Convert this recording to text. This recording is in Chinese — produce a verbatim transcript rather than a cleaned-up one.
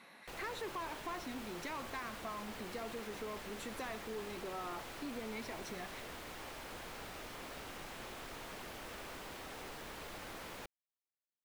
他是花花钱比较大方，比较就是说不去在乎那个一点点小钱。